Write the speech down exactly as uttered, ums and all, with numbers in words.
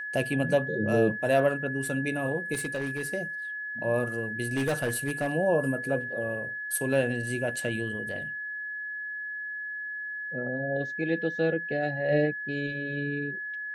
ताकि मतलब अ, पर्यावरण प्रदूषण भी ना हो किसी तरीके से, और बिजली का खर्च भी कम हो, और मतलब सोलर एनर्जी का अच्छा यूज हो जाए। अ, उसके लिए तो सर क्या है कि